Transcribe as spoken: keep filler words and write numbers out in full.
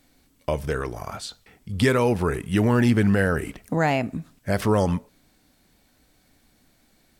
of their loss. Get over it. You weren't even married. Right. After all,